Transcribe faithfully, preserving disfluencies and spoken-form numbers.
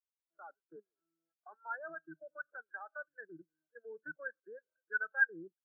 साधते थे। अब मायावती पोपट समझाता भी नहीं कि मोदी को इस देश की जनता ने